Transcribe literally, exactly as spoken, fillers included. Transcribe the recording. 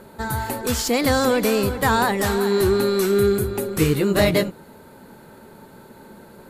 ഇശലോടെ താളം പെരുമ്പട